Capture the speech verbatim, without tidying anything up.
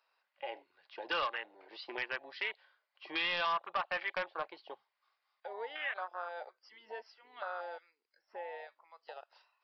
Eh, tu adores même, Lucie Mreza Boucher, tu es un peu partagé quand même sur la question. Oui, alors euh, optimisation, euh, c'est, comment dire,